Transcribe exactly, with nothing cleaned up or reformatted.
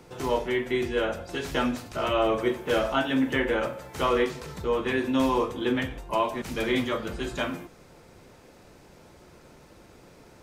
to operate these uh, systems uh, with uh, unlimited uh, storage, so there is no limit of the range of the system.